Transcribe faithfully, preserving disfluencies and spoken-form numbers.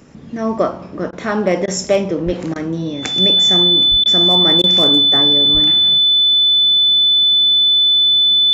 now got got time better spend to make money make some some more money for retirement